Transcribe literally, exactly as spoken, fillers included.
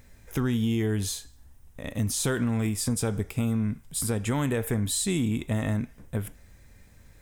three years, and certainly since I became, since I joined F M C and have